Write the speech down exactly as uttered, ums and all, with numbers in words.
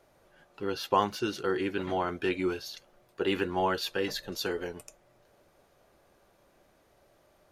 The responses are even more ambiguous, but even more space-conserving.